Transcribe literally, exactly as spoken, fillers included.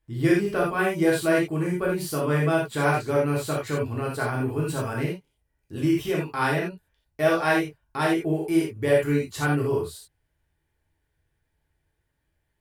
यदि तपाईँ यसलाई कुनै पनि समयमा चार्ज गर्न सक्षम हुन चाहनुहुन्छ भने lithium ion, L I आइओए battery छान्नुहोस्।